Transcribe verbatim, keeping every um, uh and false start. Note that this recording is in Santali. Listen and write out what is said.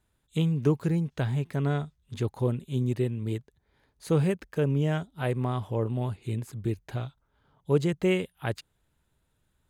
ᱤᱧ ᱫᱩᱠ ᱨᱤᱧ ᱛᱟᱦᱮᱸ ᱠᱟᱱᱟ ᱡᱚᱠᱷᱚᱱ ᱤᱧᱨᱮᱱ ᱢᱤᱫ ᱥᱚᱦᱮᱫ ᱠᱟᱹᱢᱤᱭᱟᱹ ᱟᱭᱢᱟ ᱦᱚᱲᱢᱚ ᱦᱤᱸᱥ ᱵᱤᱨᱛᱷᱟᱹ ᱚᱡᱮᱛᱮ ᱟᱪᱠᱟᱭ